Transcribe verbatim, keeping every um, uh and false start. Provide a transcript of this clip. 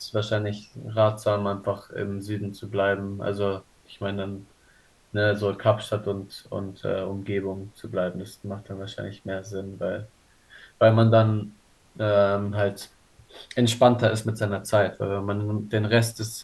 ist wahrscheinlich ratsam, einfach im Süden zu bleiben. Also ich meine dann, ne, so Kapstadt und, und äh, Umgebung zu bleiben, das macht dann wahrscheinlich mehr Sinn, weil, weil man dann ähm, halt entspannter ist mit seiner Zeit. Weil wenn man den Rest des